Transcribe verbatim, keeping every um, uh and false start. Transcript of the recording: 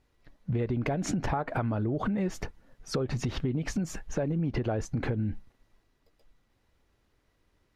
Wer den ganzen Tag am Malochen ist, sollte sich wenigstens seine Miete leisten können.